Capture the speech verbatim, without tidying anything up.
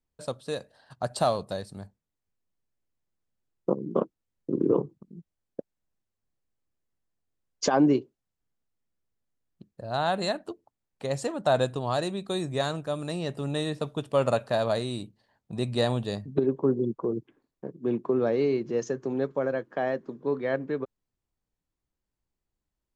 सबसे अच्छा होता है इसमें। तांबा, लो, चांदी। यार यार तू कैसे बता रहे, तुम्हारी भी कोई ज्ञान कम नहीं है, तुमने ये सब कुछ पढ़ रखा है भाई, दिख गया है मुझे। बिल्कुल बिल्कुल। बिल्कुल भाई, जैसे तुमने पढ़ रखा है तुमको ज्ञान पे।